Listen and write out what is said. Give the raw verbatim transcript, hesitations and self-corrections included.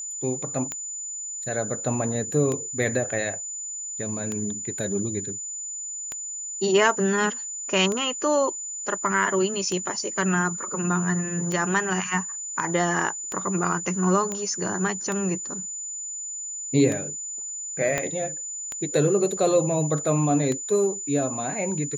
Tuh pertem cara bertemannya itu beda kayak zaman kita dulu gitu. Iya, benar. Kayaknya itu terpengaruh ini sih pasti karena perkembangan zaman lah ya. Ada perkembangan teknologi segala macam gitu. Iya, kayaknya kita dulu gitu kalau mau berteman itu ya main gitu